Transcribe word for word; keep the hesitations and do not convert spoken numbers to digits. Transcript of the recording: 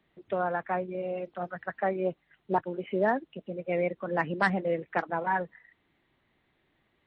toda la calle, todas nuestras calles, la publicidad que tiene que ver con las imágenes del carnaval